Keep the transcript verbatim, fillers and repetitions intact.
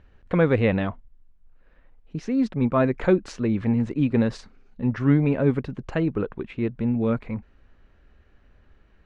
Come over here now." He seized me by the coat sleeve in his eagerness, and drew me over to the table at which he had been working.